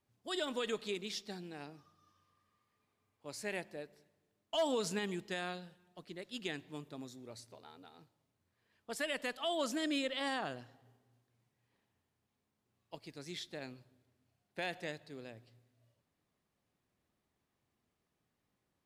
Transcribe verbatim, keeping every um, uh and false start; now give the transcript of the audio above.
Hogyan vagyok én Istennel? Ha a szeretet ahhoz nem jut el, akinek igent mondtam az úrasztalánál. Ha a szeretet ahhoz nem ér el, akit az Isten feltehetőleg